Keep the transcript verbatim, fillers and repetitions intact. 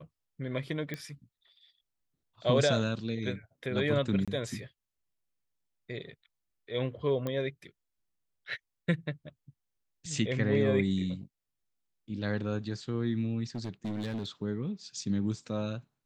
Me imagino que sí. Vamos a Ahora te, darle te la doy una oportunidad, sí. advertencia. Eh, es un juego muy adictivo. Sí, Es muy creo, adictivo. y, y la verdad yo soy muy susceptible a los juegos. Sí me gusta